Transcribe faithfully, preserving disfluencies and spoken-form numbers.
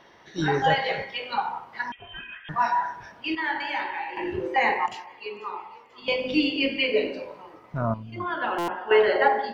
第二个条件哦，我囡仔你也家己有啥方法条件哦，伊的记忆力会做好。嗯。因为老人会了，咱